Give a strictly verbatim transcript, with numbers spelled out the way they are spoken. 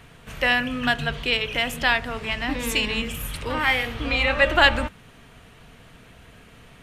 Term मतलब के test start हो गया ना सीरीज। मेरा पे तो